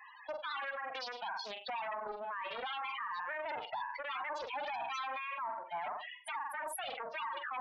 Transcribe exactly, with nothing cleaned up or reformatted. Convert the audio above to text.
สไตล์มันดีแบบชีแกเรารู้ไหมว่าในฐานะเพื่อนสนิทอะคือเราต้องคิดให้แกได้แน่นอนอยู่แล้วจากจังสีทุกอย่างที่เขา